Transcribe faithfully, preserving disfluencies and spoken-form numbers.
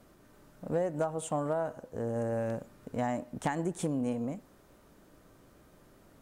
Ve daha sonra e, yani kendi kimliğimi